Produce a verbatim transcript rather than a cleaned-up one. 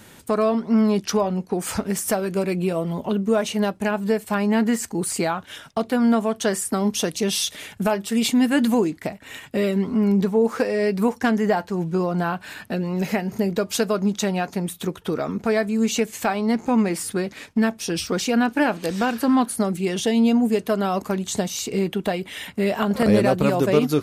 Sporo członków z całego regionu. Odbyła się naprawdę fajna dyskusja o tę nowoczesną. Przecież walczyliśmy we dwójkę. Dwóch, dwóch kandydatów było na chętnych do przewodniczenia tym strukturom. Pojawiły się fajne pomysły na przyszłość. Ja naprawdę bardzo mocno wierzę i nie mówię to na okoliczność tutaj anteny radiowej.